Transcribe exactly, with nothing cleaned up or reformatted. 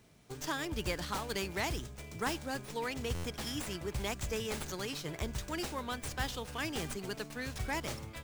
Time to get holiday ready. Right Rug Flooring makes it easy with next day installation and twenty-four month special financing with approved credit.